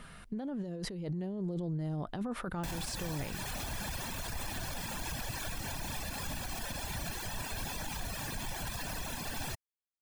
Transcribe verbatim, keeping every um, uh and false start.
None of those who had known little Nell ever forgot her story.